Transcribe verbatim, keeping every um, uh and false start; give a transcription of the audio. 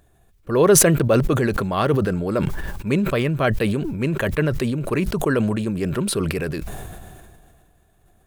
Florissant பல்புகளுக்கு மாறுவதன் மூலம் மின் பயன்பாட்டையும் மின் கட்டணத்தையும் குறைத்துக் கொள்ள முடியும் என்றும் சொல்கிறது.